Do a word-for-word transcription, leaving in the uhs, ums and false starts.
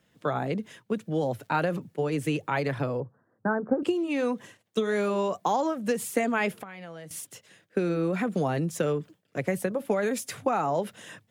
Bride with Wolf out of Boise, Idaho. Now, I'm taking you through all of the semifinalists who have won. So, like I said before, there's twelve.